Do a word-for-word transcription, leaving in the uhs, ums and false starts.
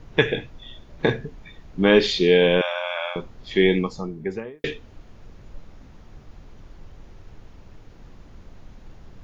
ماشي. آه، فين مثلا الجزائر؟